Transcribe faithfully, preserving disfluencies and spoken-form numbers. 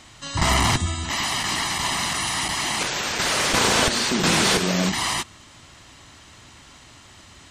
See you again.